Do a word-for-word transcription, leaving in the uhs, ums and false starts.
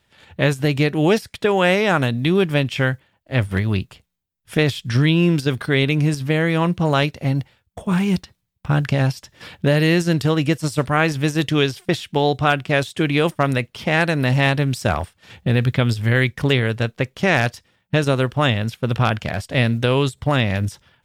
as they get whisked away on a new adventure every week. Fish dreams of creating his very own polite and quiet podcast. That is, until he gets a surprise visit to his Fishbowl podcast studio from the Cat in the Hat himself, and it becomes very clear that the cat has other plans for the podcast, and those plans